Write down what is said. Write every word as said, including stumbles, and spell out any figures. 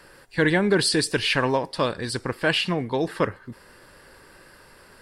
Her younger sister Charlotta is a professional golfer.